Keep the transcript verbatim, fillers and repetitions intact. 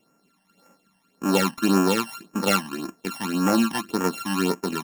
La actividad rugby es el nombre que recibe el